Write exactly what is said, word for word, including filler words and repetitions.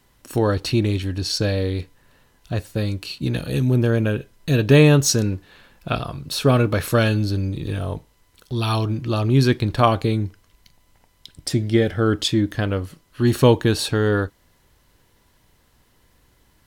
for a teenager to say, I think, you know, and when they're in a in a dance and um, surrounded by friends and, you know, loud loud music and talking, to get her to kind of refocus her